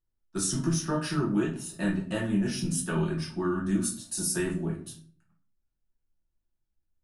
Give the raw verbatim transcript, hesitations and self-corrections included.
The superstructure width and ammunition stowage were reduced to save weight.